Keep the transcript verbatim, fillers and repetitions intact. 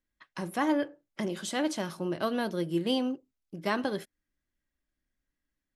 אבל אני חושבת שאנחנו מאוד מאוד רגילים, גם ברפואה,